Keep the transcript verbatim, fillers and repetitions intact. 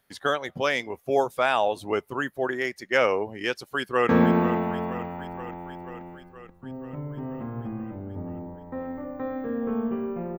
He's currently playing with four fouls with three forty-eight to go. He hits a free throw, free throw, free throw, free throw, free throw, free throw, free throw, free throw, free throw, free throw.